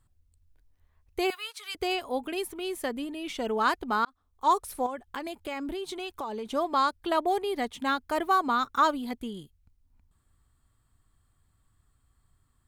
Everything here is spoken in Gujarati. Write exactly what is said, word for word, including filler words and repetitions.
તેવી જ રીતે ઓગણીસમી સદીની શરૂઆતમાં ઑક્સફોર્ડ અને કેમ્બ્રિજની કોલેજોમાં ક્લબોની રચના કરવામાં આવી હતી.